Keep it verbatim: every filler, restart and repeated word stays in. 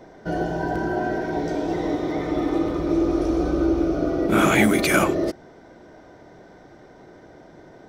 Oh, here we go.